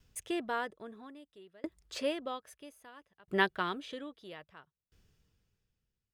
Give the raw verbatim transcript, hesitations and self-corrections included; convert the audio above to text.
इसके बाद उन्होंने केवल छह बॉक्स के साथ अपना काम शुरू किया था।